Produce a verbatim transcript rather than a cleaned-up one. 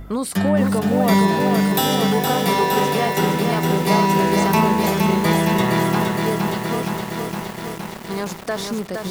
Ну сколько можно? Чтобы каждый предприятие меня появлялся на десятом метре. У меня уже тошнит от